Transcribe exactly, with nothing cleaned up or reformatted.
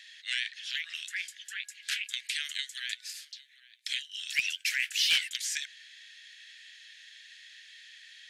I'm counting racks.